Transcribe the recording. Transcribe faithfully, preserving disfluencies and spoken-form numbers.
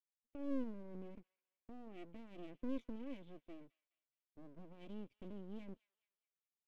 «Ой, ой, Дарья, смешная же ты! Уговорить клиент!»